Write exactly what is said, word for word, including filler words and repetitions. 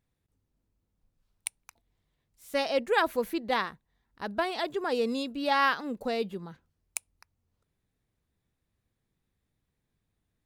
Sɛ eduru afofida a, aban adwumayɛni biara nkɔ adwuma.